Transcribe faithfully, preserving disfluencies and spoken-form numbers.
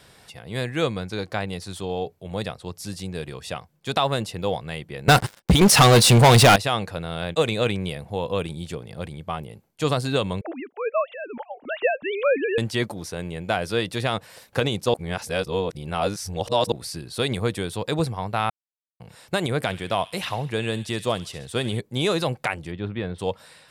因为热门这个概念是说，我们会讲说资金的流向，就大部分钱都往那一边。那平常的情况下，像可能二零二零年或二零一九年、二零一八年，就算是热门股也不会到现在这么红。那现在是因为人接股神年代，所以就像可能你周你啊谁在说你拿什么都股市，所以你会觉得说，哎，为什么好像大家？那你会感觉到，哎，好像人人皆赚钱，所以你你有一种感觉，就是变成说，